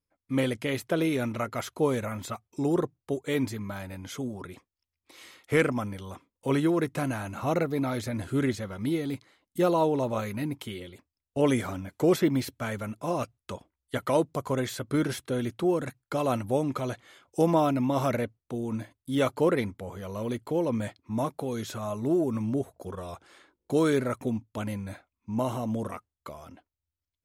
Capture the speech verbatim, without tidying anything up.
Melkeistä liian rakas koiransa Lurppu ensimmäinen suuri. Hermannilla oli juuri tänään harvinaisen hyrisevä mieli ja laulavainen kieli. Olihan kosimispäivän aatto ja kauppakorissa pyrstöili tuore kalan vonkale omaan mahareppuun ja korin pohjalla oli kolme makoisaa luun muhkuraa koirakumppanin mahamurakkaan.